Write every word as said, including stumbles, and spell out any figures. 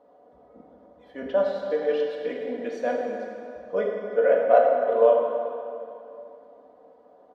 If you just finished speaking this sentence, click the red button below.